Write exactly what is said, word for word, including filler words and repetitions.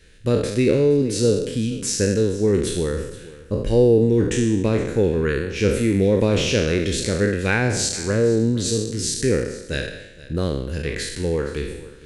But the odes of Keats and of Wordsworth, a poem or two by Coleridge, a few more by Shelley, discovered vast realms of the spirit that none had explored before.